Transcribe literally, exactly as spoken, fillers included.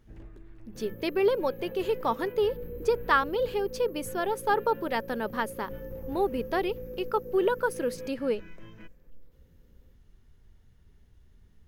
ଯେତେବେଳେ ମୋତେ କେହି କହନ୍ତି ଯେ ତାମିଲ ହେଉଛି ବିଶ୍ୱର ସର୍ବପୁରାତନ ଭାଷା, ମୋ ଭିତରେ ଏକ ପୁଲକ ସୃଷ୍ଟି ହୁଏ।